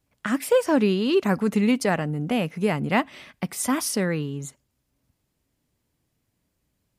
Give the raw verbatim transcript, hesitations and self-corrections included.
액세서리라고 들릴 줄 알았는데 그게 아니라 accessories.